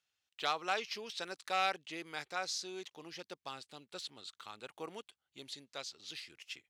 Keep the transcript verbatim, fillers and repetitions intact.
چاولایہ چھُ صنعت کار جے مہتاہَس سۭتۍ کنۄہ شیتھ پنژنمتھ منٛز خانٛدر کوٚرمُت، ییٚمہِ سٕنٛدۍ تس زٕ شُرۍ چھِ۔